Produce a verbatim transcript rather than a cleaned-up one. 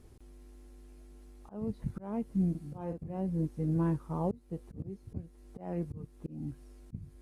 I was frightened by a presence in my house that whispered terrible things.